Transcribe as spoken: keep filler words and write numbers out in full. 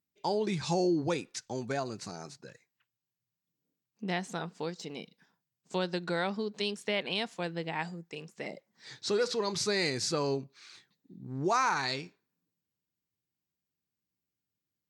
only hold weight on Valentine's Day. That's unfortunate for the girl who thinks that and for the guy who thinks that. So that's what I'm saying. So why